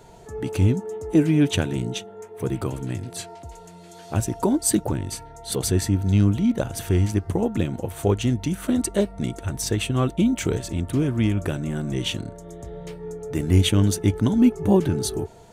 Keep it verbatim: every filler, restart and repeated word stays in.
became a real challenge for the government. As a consequence, successive new leaders faced the problem of forging different ethnic and sectional interests into a real Ghanaian nation. The nation's economic burdens